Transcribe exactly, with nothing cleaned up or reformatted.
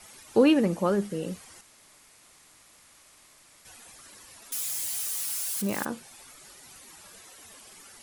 or even in quality. Yeah.